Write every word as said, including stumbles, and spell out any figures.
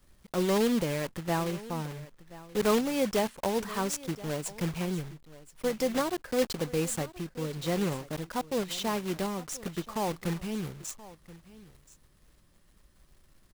alone there at the Valley Farm, with only a deaf old housekeeper as a companion, for it did not occur to the Bayside people in general that a couple of shaggy dogs could be called companions.